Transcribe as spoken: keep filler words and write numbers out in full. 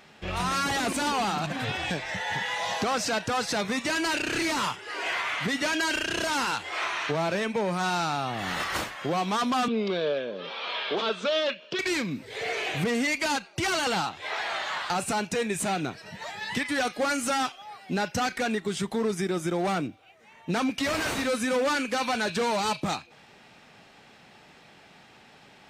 Haya, sawa. Tosha, tosha. Vijana ria. Vijana ra. Warembo ha. Wamama mwe. Wazee tidim. Vihiga tialala. Asanteni sana. Kitu ya kwanza nataka ni kushukuru zero zero one. Na mkiona zero zero one Governor Joe hapa,